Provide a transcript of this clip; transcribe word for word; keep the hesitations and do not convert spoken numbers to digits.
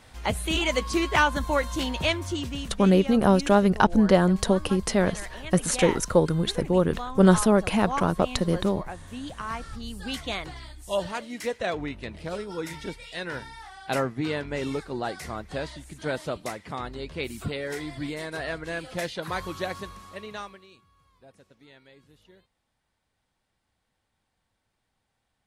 A seed of the two thousand fourteen M T V. One evening I was driving up and down Torquay Terrace, as the street was called in which they boarded, when I saw a cab drive up to their door. A V I P weekend. Oh, how do you get that weekend, Kelly? Well, you just enter at our V M A Look-alike contest. You can dress up like Kanye, Katy Perry, Rihanna, Eminem, Kesha, Michael Jackson, any nominee. That's at the V M As this year.